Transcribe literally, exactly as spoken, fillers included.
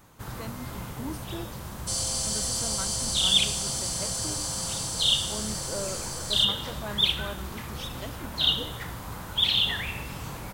ständig und hustet. Und das ist an manchen Tagen wirklich sehr heftig. Und äh, das macht ja vor allem, bevor er dann richtig sprechen kann.